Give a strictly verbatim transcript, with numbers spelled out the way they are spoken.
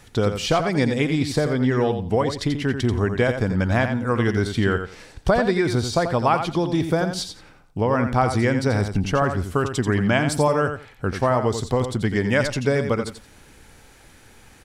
of shoving an eighty-seven-year-old voice teacher to her death in Manhattan earlier this year, planned to use a psychological defense. Lauren Pazienza has been charged with first-degree manslaughter. Her trial was supposed to begin yesterday, but it's